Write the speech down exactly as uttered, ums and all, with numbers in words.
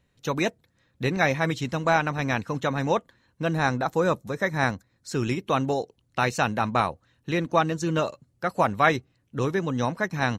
cho biết, đến ngày hai mươi chín tháng ba năm hai nghìn không trăm hai mươi mốt, ngân hàng đã phối hợp với khách hàng xử lý toàn bộ tài sản đảm bảo liên quan đến dư nợ các khoản vay đối với một nhóm khách hàng